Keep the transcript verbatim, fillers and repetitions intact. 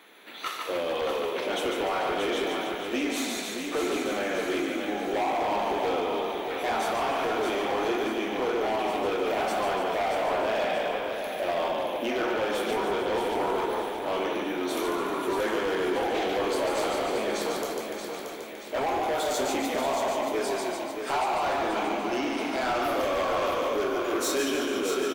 uh, transmission line applications, these protein demands they can lock onto the Cas nine protein, or they can be put onto the Cas nine or Cas R N A. Um, either place work, they both work. Uh, we can do this for, for regulated local loads like simultaneously. And one of the questions that keeps coming up is, is how high do we need to have uh, the precision